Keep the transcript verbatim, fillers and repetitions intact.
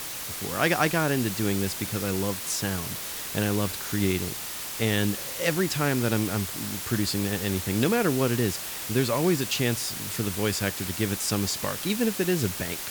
before. I, I got into doing this because I loved sound and I loved creating. And every time that I'm, I'm producing anything, no matter what it is, there's always a chance for the voice actor to give it some spark, even if it is a bank